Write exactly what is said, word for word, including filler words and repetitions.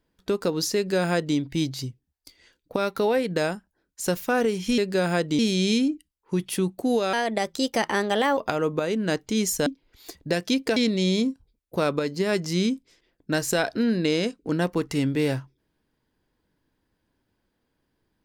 kutoka Busega hadi Mpiji. Kwa kawaida, safari hii hadi hii huchukua dakika angalau arobaini na tisa, dakika ni kwa bajaji na saa nne unapotembea.